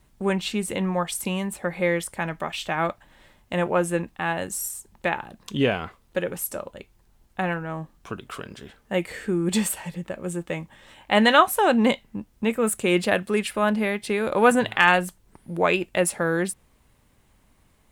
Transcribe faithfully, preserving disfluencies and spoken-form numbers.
when she's in more scenes, her hair is kind of brushed out and it wasn't as bad. Yeah. But it was still like, I don't know. Pretty cringy. Like, who decided that was a thing? And then also, Ni- Nicolas Cage had bleached blonde hair, too. It wasn't as white as hers.